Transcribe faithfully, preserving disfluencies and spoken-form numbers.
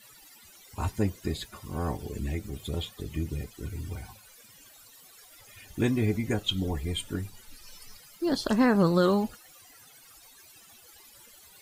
I think this Carl enables us to do that really well. Linda, have you got some more history? Yes, I have a little.